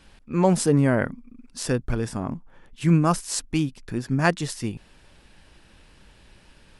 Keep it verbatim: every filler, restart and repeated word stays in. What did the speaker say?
"Monseigneur," said Pelisson, "you must speak to his Majesty."